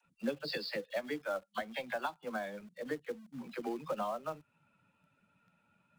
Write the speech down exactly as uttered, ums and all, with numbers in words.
nước nó sệt sệt. Em biết là bánh canh cá lóc nhưng mà em biết cái cái bún của nó nó